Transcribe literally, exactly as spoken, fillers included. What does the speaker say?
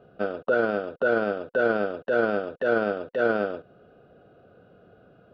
da da da da da da